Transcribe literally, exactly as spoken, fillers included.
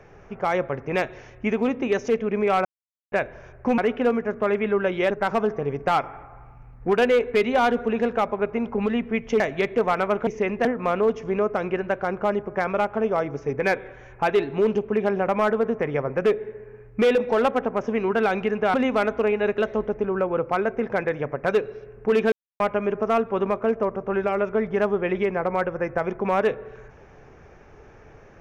காயப்படுத்தினர். இதுகுறித்து எஸ்டேட் உரிமையாளர் அரை கிலோமீட்டர் தொலைவில் உள்ள ஏர் தகவல் தெரிவித்தார். உடனே பெரியாறு புலிகள் காப்பகத்தின் குமுளி பீட்சை எட்டு வனவர்கள் செந்தல், மனோஜ், வினோத் அங்கிருந்த கண்காணிப்பு கேமராக்களை ஆய்வு செய்தனர். அதில் மூன்று புலிகள் நடமாடுவது தெரிய வந்தது. மேலும் கொல்லப்பட்ட பசுவின் உடல் அங்கிருந்து புலி வனத்துறையினர் தோட்டத்தில் உள்ள ஒரு பள்ளத்தில் கண்டறியப்பட்டது. புலிகள் நடமாட்டம் இருப்பதால் பொதுமக்கள், தோட்ட தொழிலாளர்கள் இரவு வெளியே நடமாடுவதை தவிர்க்குமாறு